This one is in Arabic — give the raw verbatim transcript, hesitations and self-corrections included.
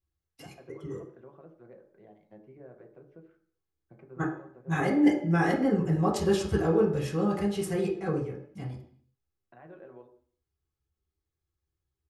لا اللي هو الخ... اللي هو خلاص بقى يعني النتيجة بقت تلاتة صفر، فكده ده مع خلاص ده كده مع ان خلاص. مع ان الماتش ده الشوط الاول برشلونه ما كانش سيء قوي يعني. انا عايز اقول